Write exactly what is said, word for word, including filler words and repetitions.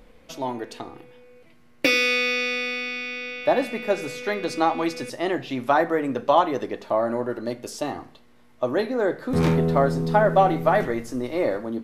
longer time. That is because the string does not waste its energy vibrating the body of the guitar in order to make the sound. A regular acoustic guitar's entire body vibrates in the air when you